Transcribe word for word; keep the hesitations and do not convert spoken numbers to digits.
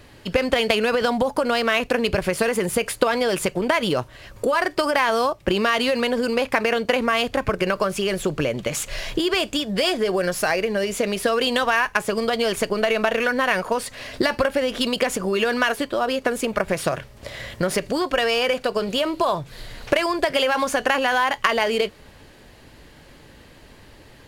IPEM treinta y nueve Don Bosco no hay maestros ni profesores en sexto año del secundario. Cuarto grado primario, en menos de un mes cambiaron tres maestras porque no consiguen suplentes. Y Betty, desde Buenos Aires, nos dice: mi sobrino va a segundo año del secundario en Barrio Los Naranjos. La profe de química se jubiló en marzo y todavía están sin profesor. ¿No se pudo prever esto con tiempo? Pregunta que le vamos a trasladar a la directora